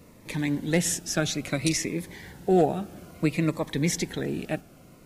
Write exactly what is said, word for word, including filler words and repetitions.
Becoming less socially cohesive, or we can look optimistically at